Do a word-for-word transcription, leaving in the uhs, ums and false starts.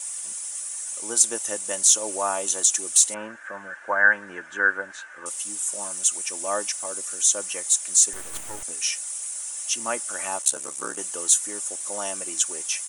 Elizabeth had been so wise as to abstain from requiring the observance of a few forms which a large part of her subjects considered as popish. She might perhaps have averted those fearful calamities which,